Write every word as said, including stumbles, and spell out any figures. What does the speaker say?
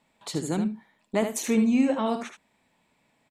baptism, let's renew our